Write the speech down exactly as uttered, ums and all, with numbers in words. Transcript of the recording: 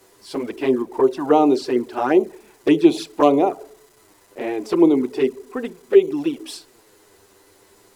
some of the kangaroo courts around the same time, they just sprung up. And some of them would take pretty big leaps.